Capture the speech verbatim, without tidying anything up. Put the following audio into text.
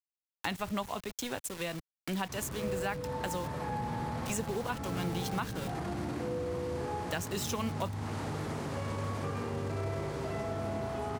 einfach noch objektiver zu werden. Und hat deswegen gesagt, also diese Beobachtungen, die ich mache, das ist schon ob